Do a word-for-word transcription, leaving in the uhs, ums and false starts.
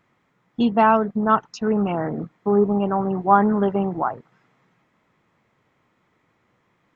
He vowed not to remarry, believing in only one living wife.